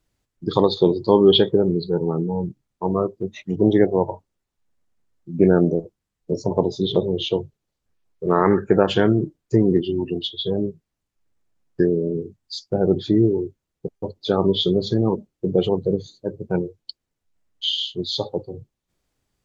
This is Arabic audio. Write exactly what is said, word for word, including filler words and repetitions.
دي خلاص خلصت، هو بيبقى شايف كده بالنسبة له، مع إنهم هو ما بيكونش كده طبعا الجنان ده. بس ما خلصتليش أصلا الشغل. أنا عامل كده عشان تنجز مش عشان ت- تستهبل فيه وتروح تشغل نص الناس هنا وتبقى شغل تاني في حتة تانية. مش مش صح طبعا.